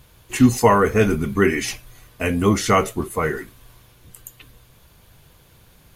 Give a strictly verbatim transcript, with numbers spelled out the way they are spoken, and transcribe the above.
Too far ahead of the British, and no shots were fired.